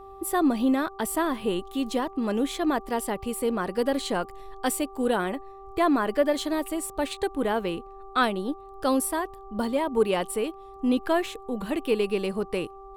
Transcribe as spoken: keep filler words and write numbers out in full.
चा महिना असा आहे की ज्यात मनुष्यमात्रासाठीचे मार्गदर्शक असे कुराण, त्या मार्गदर्शनाचे स्पष्ट पुरावे आणि कंसात भल्या बुऱ्याचे निकष उघड केले गेले होते.